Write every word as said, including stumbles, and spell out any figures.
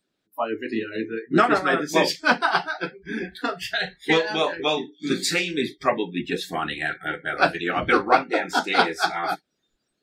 via video that we no, just no, made no, a decision. Well, well, well, well, the team is probably just finding out about the video. I better run downstairs. Uh,